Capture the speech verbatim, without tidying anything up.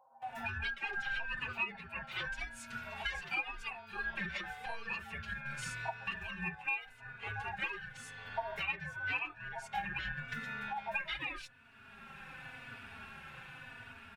God is not